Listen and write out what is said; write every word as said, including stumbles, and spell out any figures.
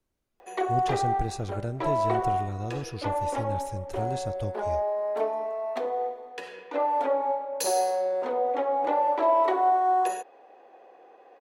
Muchas empresas grandes ya han trasladado sus oficinas centrales a Tokio.